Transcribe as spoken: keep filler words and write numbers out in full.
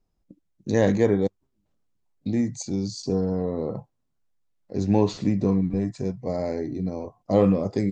Yeah, I get it. Leeds is uh is mostly dominated by, you know, I don't know. I think